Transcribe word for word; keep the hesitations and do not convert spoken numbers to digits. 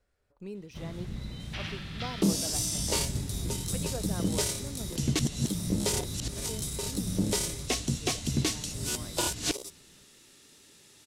Mind zsenik, akik bárhol bevetnek, vagy igazából nem nagyon értenek.